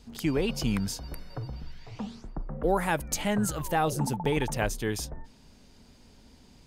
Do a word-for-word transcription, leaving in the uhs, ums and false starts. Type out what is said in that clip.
Q A teams, or have tens of thousands of beta testers.